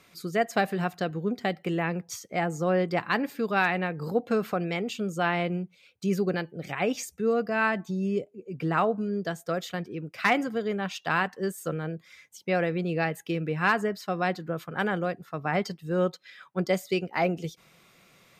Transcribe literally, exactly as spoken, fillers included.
zu sehr zweifelhafter Berühmtheit gelangt. Er soll der Anführer einer Gruppe von Menschen sein, die sogenannten Reichsbürger, die glauben, dass Deutschland eben kein souveräner Staat ist, sondern sich mehr oder weniger als GmbH selbst verwaltet oder von anderen Leuten verwaltet wird und deswegen eigentlich